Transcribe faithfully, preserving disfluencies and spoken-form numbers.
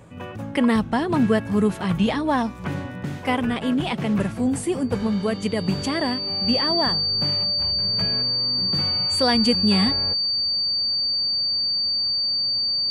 Kenapa membuat huruf A di awal? Karena ini akan berfungsi untuk membuat jeda bicara di awal. Selanjutnya,